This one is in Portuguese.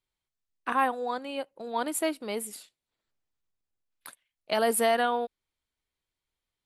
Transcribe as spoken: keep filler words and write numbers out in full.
Ah, é um ano e, um ano e seis meses. Elas eram.